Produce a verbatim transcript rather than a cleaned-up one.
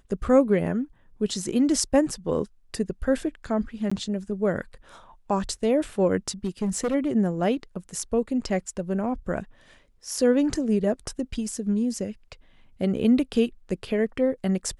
The program, which is indispensable to the perfect comprehension of the work, ought therefore to be considered in the light of the spoken text of an opera, serving to lead up to the piece of music and indicate the character and expression